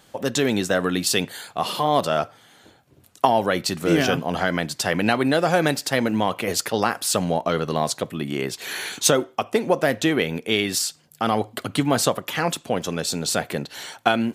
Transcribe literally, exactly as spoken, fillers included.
What they're doing is they're releasing a harder R-rated version yeah. on home entertainment. Now, we know the home entertainment market has collapsed somewhat over the last couple of years. So I think what they're doing is, and I'll, I'll give myself a counterpoint on this in a second, um,